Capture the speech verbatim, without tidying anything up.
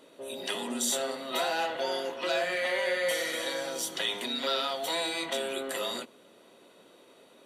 You know the sunlight won't last, making my way to the country.